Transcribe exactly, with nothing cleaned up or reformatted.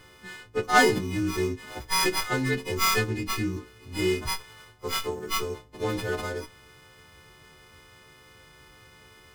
but I am using six hundred seventy-two gigs of storage, so one terabyte of